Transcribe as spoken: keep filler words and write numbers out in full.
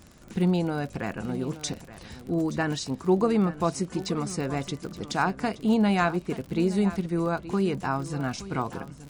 Preminuo je prerano juče. U današnjim krugovima podsjetit ćemo se večitog dečaka i najaviti reprizu intervjua koji je dao za naš program.